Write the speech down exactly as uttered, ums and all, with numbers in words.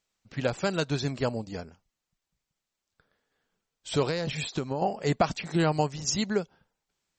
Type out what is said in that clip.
depuis la fin de la Deuxième Guerre mondiale. Ce réajustement est particulièrement visible